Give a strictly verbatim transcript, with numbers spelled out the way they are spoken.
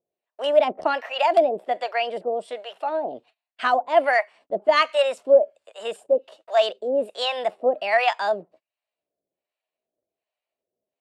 We would have concrete evidence that the Granger's goal should be fine. However, the fact that his foot, his stick blade is in the foot area of